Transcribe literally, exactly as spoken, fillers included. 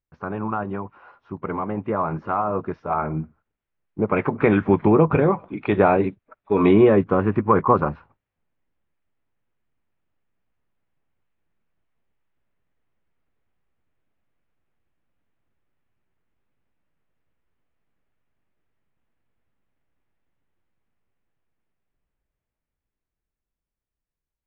están en un año supremamente avanzado, que están, me parece como que en el futuro, creo, y que ya hay comida y todo ese tipo de cosas.